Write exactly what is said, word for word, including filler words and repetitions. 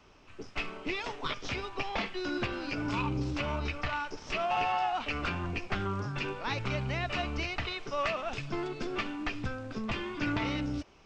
Hear what you gonna do. You rock so, you rock so, like you never did before.